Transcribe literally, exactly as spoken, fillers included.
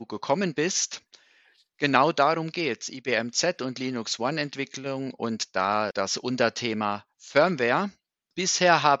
gekommen bist. Genau darum geht's, I B M Z und Linux One Entwicklung und da das Unterthema Firmware. Bisher haben